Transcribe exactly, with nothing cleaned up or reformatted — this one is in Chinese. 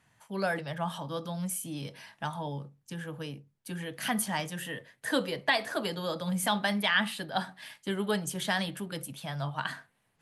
cooler 里面装好多东西，然后就是会就是看起来就是特别带特别多的东西，像搬家似的。就如果你去山里住个几天的话。